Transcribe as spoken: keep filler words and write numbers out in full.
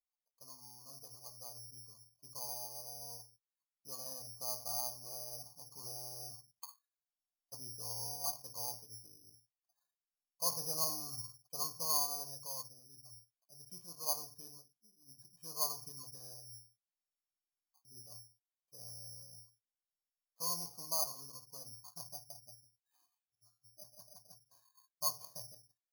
che non, non mi piace guardare, capito? Tipo violenza, sangue, oppure, capito, altre cose così. Cose che non, che non sono nelle mie cose, capito? È difficile trovare un film, è difficile trovare un film che, capito? Che sono musulmano, capito, per quello. Ok,